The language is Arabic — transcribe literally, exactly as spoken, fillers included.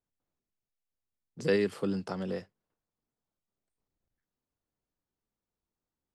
زي الفل، انت عامل ايه؟